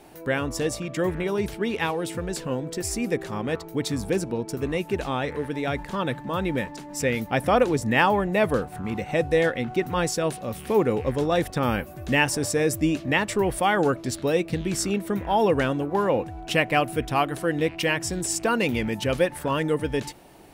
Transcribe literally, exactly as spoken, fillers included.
Brown says he drove nearly three hours from his home to see the comet, which is visible to the naked eye over the iconic monument, saying, "I thought it was now or never for me to head there and get myself a photo of a lifetime." NASA says the natural firework display can be seen from all around the world. Check out photographer Nick Jackson's stunning image of it flying over the